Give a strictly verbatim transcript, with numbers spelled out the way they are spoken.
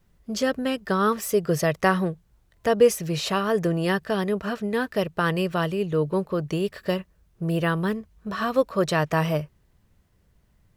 जब मैं गाँव से गुजरता हूँ तब इस विशाल दुनिया का अनुभव न कर पाने वाले लोगों को देखकर मेरा मन भावुक हो जाता है।